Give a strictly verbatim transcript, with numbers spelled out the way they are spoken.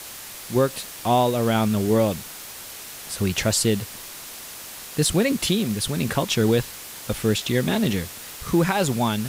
worked all around the world. So he trusted this winning team, this winning culture with a first-year manager who has won